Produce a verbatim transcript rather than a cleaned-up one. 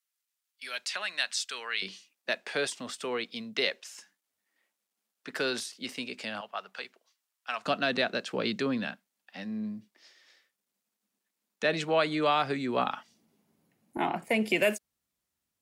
you are telling that story, that personal story in depth because you think it can help other people. And I've got no doubt that's why you're doing that. And that is why you are who you are. Oh, thank you. That's